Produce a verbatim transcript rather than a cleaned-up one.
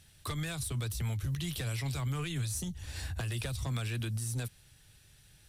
commerce, au bâtiment public, à la gendarmerie aussi. Les quatre hommes âgés de dix-neuf